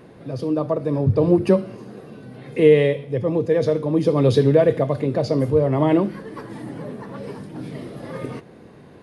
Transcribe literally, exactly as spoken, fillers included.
La segunda parte me gustó mucho. Eh, después me gustaría saber cómo hizo con los celulares, capaz que en casa me puede dar una mano.